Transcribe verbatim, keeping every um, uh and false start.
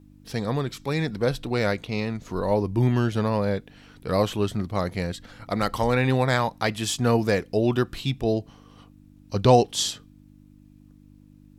saying I'm going to explain it the best way I can for all the boomers and all that that also listen to the podcast. I'm not calling anyone out. I just know that older people, adults,